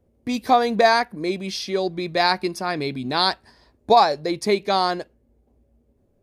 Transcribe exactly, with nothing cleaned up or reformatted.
be coming back. Maybe she'll be back in time, maybe not. But they take on